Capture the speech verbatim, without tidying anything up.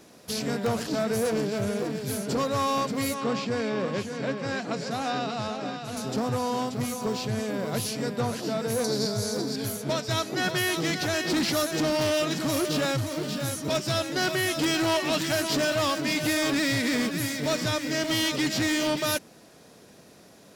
چه دختره تو را میکشه عشق حسن، تو را میکشه عشق دختره. بازم نمیگی که چی شد طول کوچه، بازم نمیگی رو آخر چرا میگیری، بازم نمیگی چی اومد